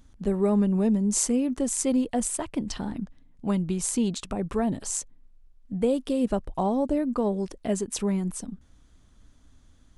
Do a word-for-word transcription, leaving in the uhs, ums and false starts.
The Roman women saved the city a second time when besieged by Brennus. They gave up all their gold as its ransom.